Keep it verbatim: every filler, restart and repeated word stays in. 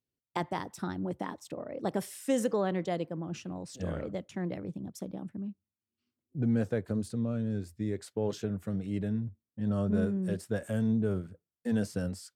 at that time with that story, like a physical, energetic, emotional story yeah. that turned everything upside down for me. The myth that comes to mind is the expulsion from Eden, you know, that mm. it's the end of innocence